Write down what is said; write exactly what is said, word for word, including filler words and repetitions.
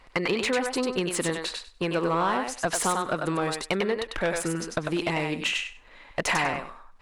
An interesting incident in the lives of some of the most eminent persons of the age. A tale